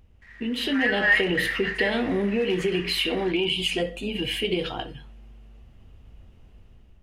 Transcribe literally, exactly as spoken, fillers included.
Une semaine après le scrutin ont lieu les élections législatives fédérales.